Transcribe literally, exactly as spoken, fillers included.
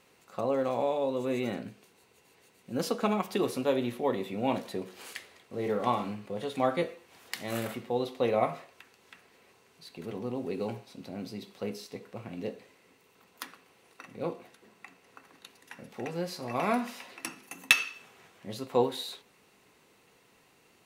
color it all the way in. And this will come off too with some W D forty if you want it to later on. But just mark it, and then if you pull this plate off, just give it a little wiggle. Sometimes these plates stick behind it. There you go. I pull this off. Here's the post.